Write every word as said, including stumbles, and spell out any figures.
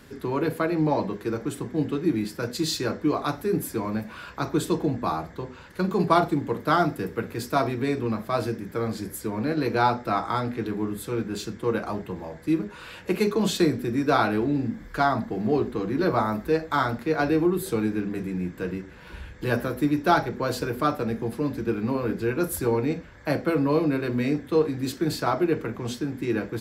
fare in modo che da questo punto di vista ci sia più attenzione a questo comparto, che è un comparto importante perché sta vivendo una fase di transizione legata anche all'evoluzione del settore automotive e che consente di dare un campo molto rilevante anche alle evoluzioni del Made in Italy. Le attrattività che può essere fatta nei confronti delle nuove generazioni è per noi un elemento indispensabile per consentire a queste